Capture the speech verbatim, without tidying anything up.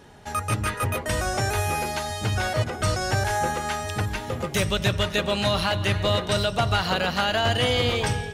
देव देव देव महादेव बोल बाबा हर हर रे।